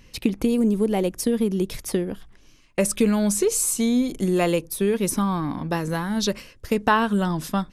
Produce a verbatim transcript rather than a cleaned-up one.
difficultés au niveau de la lecture et de l'écriture. Est-ce que l'on sait si la lecture, et ça en bas âge, prépare l'enfant